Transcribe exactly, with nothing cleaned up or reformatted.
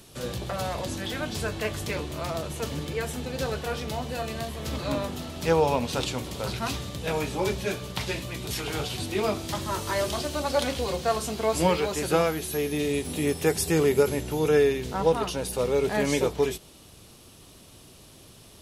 Osveživač za tekstil, ja sam to vidjela, tražim ovdje, ali ne znam... Evo ovamo, sad ću vam pokazati. Evo, izvolite, tehnik osveživač tekstila. Aha, a jel može to na garnituru? Htjela sam prositi posebno. Može, ti zavise i tekstili, i garniture, odlična je stvar, verujte mi, mi ga koristimo.